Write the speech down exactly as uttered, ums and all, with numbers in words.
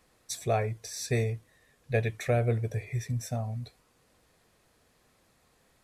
flight say that it traveled with a hissing sound.